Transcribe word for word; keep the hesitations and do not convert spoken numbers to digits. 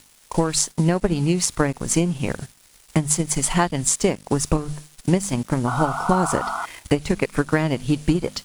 Course, nobody knew Sprague was in here, and since his hat and stick was both missing from the hall closet, they took it for granted he'd beat it.